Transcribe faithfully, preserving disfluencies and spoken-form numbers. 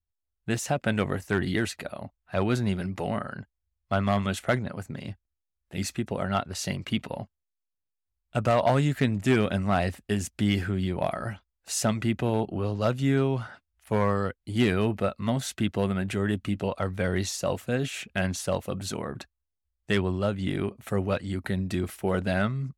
This happened over thirty years ago. I wasn't even born. My mom was pregnant with me. These people are not the same people. About all you can do in life is be who you are. Some people will love you for you, but most people, the majority of people, are very selfish and self-absorbed. They will love you for what you can do for them